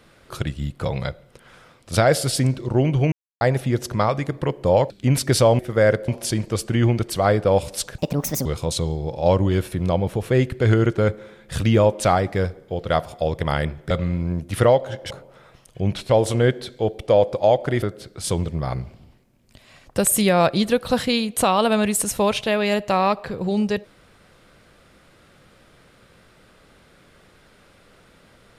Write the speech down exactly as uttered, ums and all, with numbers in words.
Krieg eingegangen. Das heisst, es sind rund hunderteinundvierzig Meldungen pro Tag. Insgesamt verwertet sind das dreihundertzweiundachtzig Betrugsversuche, also Anrufe im Namen von Fake-Behörden, Kleinanzeigen oder einfach allgemein. Ähm, die Frage ist und also nicht, ob Daten angegriffen werden, sondern wann. Das sind ja eindrückliche Zahlen, wenn wir uns das vorstellen, jeden Tag hundert